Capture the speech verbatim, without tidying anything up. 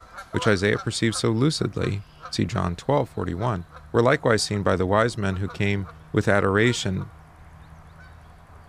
which Isaiah perceived so lucidly, see John twelve forty-one, were likewise seen by the wise men who came with adoration